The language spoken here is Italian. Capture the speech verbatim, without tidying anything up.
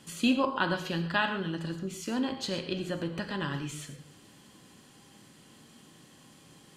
successivo ad affiancarlo nella trasmissione c'è Elisabetta Canalis.